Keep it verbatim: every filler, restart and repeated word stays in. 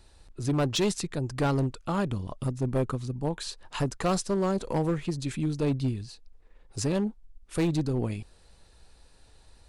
The majestic and gallant idol at the back of the box had cast a light over his diffused ideas, then faded away.